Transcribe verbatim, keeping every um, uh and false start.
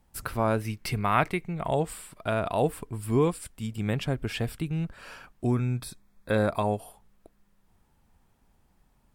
quasi Thematiken auf, äh, aufwirft, die die Menschheit beschäftigen und äh, auch